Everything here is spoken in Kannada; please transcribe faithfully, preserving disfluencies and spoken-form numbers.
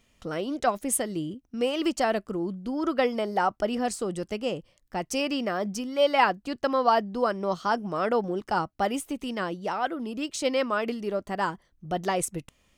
ಕ್ಲೈಂಟ್ ಆಫೀಸಲ್ಲಿ ಮೇಲ್ವಿಚಾರಕ್ರು ದೂರುಗಳ್ನೆಲ್ಲ ಪರಿಹರ್ಸೋ ಜೊತೆಗೆ ಕಚೇರಿನ ಜಿಲ್ಲೆಲೇ ಅತ್ಯುತ್ತಮ್ವಾದ್ದು ಅನ್ನೋ ಹಾಗ್ ಮಾಡೋ ಮೂಲ್ಕ ಪರಿಸ್ಥಿತಿನ ಯಾರೂ ನಿರೀಕ್ಷೆನೇ ಮಾಡಿಲ್ದಿರೋ ಥರ ಬದ್ಲಾಯಿಸ್ಬಿಟ್ರು.